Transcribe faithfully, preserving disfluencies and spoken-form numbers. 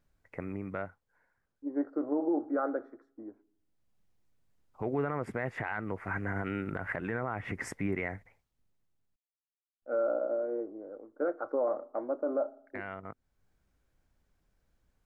كان مين بقى؟ في فيكتور هوجو وفي عندك شكسبير. هو ده انا ما سمعتش عنه، فاحنا هنخلينا مع شكسبير يعني. آه يعني قلت لك هتقع عامة، لا. آه.